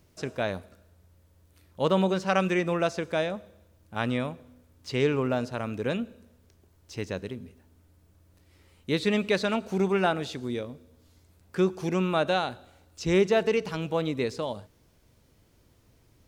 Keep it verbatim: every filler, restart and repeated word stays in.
놀랐을까요? 얻어먹은 사람들이 놀랐을까요? 아니요. 제일 놀란 사람들은 제자들입니다. 예수님께서는 그룹을 나누시고요. 그 그룹마다 제자들이 당번이 돼서